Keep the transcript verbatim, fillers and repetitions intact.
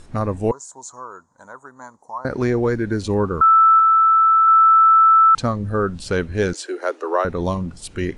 Not a voice was heard, and every man quietly awaited his order. Tongue heard save his who had the right alone to speak.